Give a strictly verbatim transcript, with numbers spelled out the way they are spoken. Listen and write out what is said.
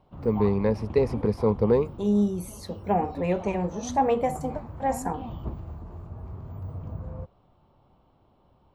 também, né? Você tem essa impressão também? Isso, pronto. Eu tenho justamente essa impressão.